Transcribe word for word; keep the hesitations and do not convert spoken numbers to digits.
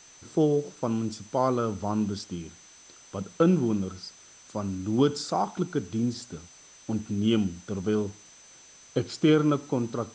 gevolg van munisipale wanbestuur, wat inwoners van noodsaaklike dienste ontneem terwyl eksterne kontrak